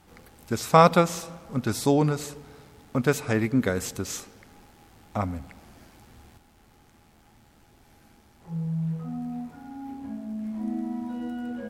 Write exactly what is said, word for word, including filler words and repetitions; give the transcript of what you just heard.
des Vaters und des Sohnes und des Heiligen Geistes. Amen.